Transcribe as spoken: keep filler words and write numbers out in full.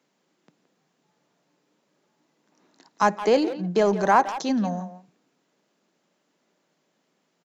отель белград кино